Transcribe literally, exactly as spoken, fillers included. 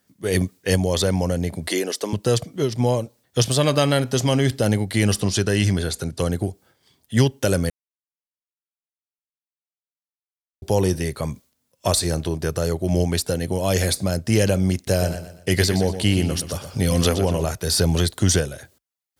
ei, ei mua semmoinen niin kuin kiinnosta, mutta jos, jos, mua, jos mä sanotaan näin, että jos mä oon yhtään niin kuin kiinnostunut siitä ihmisestä, niin toi niin kuin jutteleminen politiikan asiantuntija tai joku muu, mistä niin kuin aiheesta mä en tiedä mitään, eikä se mua kiinnosta, niin on se huono lähteä semmoisista kyselee.